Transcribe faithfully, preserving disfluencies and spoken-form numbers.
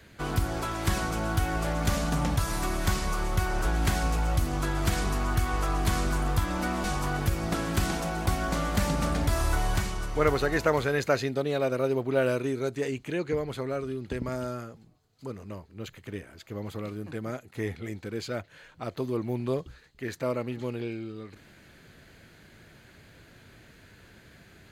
Bueno, pues aquí estamos en esta sintonía, la de Radio Popular, la Ri Ratia, y creo que vamos a hablar de un tema... Bueno, no, no es que crea, es que vamos a hablar de un tema que le interesa a todo el mundo, que está ahora mismo en el...